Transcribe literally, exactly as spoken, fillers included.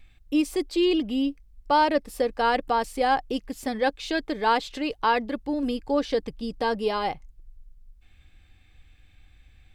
इस झील गी भारत सरकार पास्सेआ इक संरक्षत राश्ट्री आर्द्रभूमि घोशत कीता गेआ ऐ।